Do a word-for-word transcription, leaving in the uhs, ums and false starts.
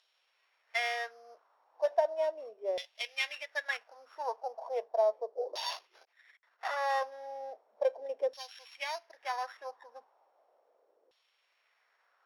Um, quanto à minha amiga, a minha amiga também começou a concorrer para a faculdade, um, para a comunicação social, porque ela achou que